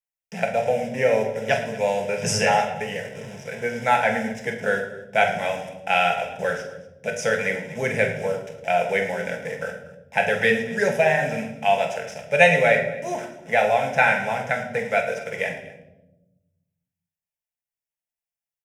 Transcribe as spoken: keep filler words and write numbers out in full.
the home deal for yep. football. This, this is not the year. This is, this is not. I mean, it's good for basketball, uh, of course, but certainly would have worked uh, way more in their favor had there been real fans and all that sort of stuff. But anyway, whew, we got a long time, long time to think about this. But again,